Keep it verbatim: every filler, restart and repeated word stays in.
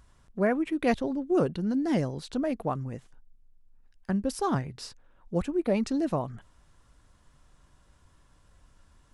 Where would you get all the wood and the nails to make one with? And besides, what are we going to live on?